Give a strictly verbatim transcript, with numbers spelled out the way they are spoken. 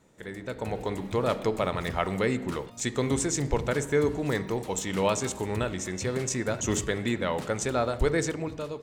Acredita como conductor apto para manejar un vehículo. Si conduces sin portar este documento o si lo haces con una licencia vencida, suspendida o cancelada, puede ser multado.